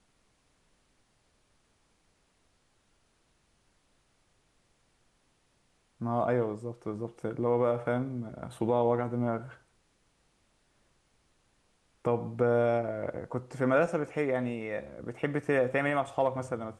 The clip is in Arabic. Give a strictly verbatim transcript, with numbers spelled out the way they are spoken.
ما ايوه بالظبط بالظبط، اللي هو بقى فاهم، صداع ووجع دماغ. طب آه، كنت في المدرسة بتحب يعني بتحب ت- تعمل ايه مع اصحابك مثلا لما